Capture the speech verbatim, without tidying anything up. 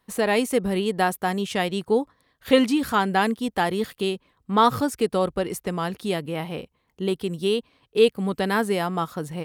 سرائی سے بھری داستانی شاعری کو خلجی خاندان کی تاریخ کے ماخذ کے طور پر استعمال کیا گیا ہے لیکن یہ ایک متنازعہ ماخذ ہے ۔